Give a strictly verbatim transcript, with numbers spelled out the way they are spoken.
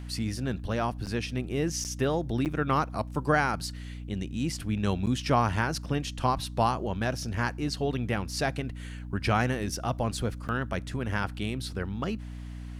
season and playoff positioning is still, believe it or not, up for grabs. In the East, we know Moose Jaw has clinched top spot while Medicine Hat is holding down second. Regina is up on Swift Current by two and a half games, so there might